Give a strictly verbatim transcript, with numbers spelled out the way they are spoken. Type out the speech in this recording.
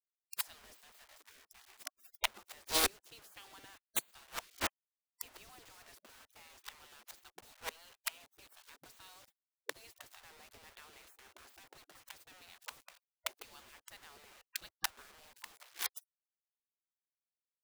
So listen to this podcast. Because you keep showing up. If you enjoy this podcast and would love to support me and future episodes, please consider making a donation by simply contacting me at If you would like to donate, click the button.